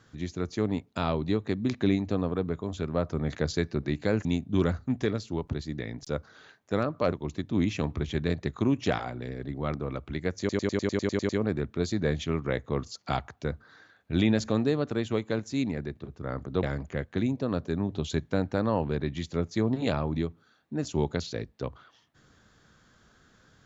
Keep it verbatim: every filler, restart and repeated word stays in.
registrazioni audio che Bill Clinton avrebbe conservato nel cassetto dei calzini durante la sua presidenza. Trump costituisce un precedente cruciale riguardo all'applicazione del Presidential Records Act. Li nascondeva tra i suoi calzini, ha detto Trump. Dopo Bianca, Clinton ha tenuto settantanove registrazioni audio nel suo cassetto.